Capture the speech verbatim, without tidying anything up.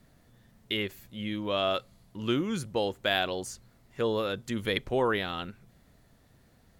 If you uh, lose both battles, he'll uh, do Vaporeon.